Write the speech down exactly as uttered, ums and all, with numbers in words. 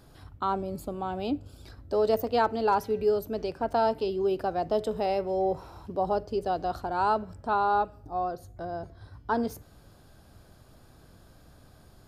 आमीन सुम्मा आमीन। तो जैसा कि आपने लास्ट वीडियोस में देखा था कि यूएई का वेदर जो है वो बहुत ही ज़्यादा ख़राब था और अन